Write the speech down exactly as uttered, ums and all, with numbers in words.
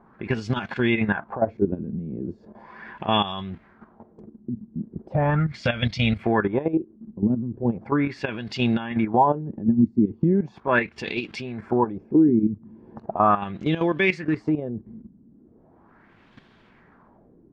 because it's not creating that pressure that it needs. Um, ten, seventeen forty-eight, eleven point three, seventeen ninety-one, and then we see a huge spike to eighteen forty-three. Um, you know, we're basically seeing